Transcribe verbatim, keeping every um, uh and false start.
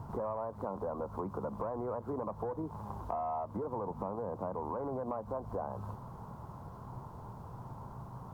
Caroline's Countdown this week with a brand new entry, number forty. A uh, beautiful little song there entitled Raining in My Sunshine.